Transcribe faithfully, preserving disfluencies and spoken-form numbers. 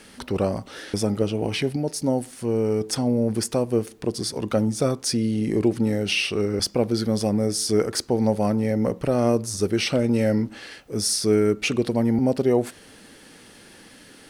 która zaangażowała się w mocno w całą wystawę, w proces organizacji, również sprawy związane z eksponowaniem prac, z zawieszeniem, z przygotowaniem materiałów.